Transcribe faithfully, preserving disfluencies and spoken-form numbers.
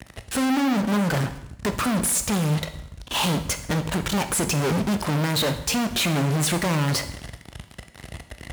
For a moment longer, the prince stared, hate and perplexity in equal measure tincturing his regard.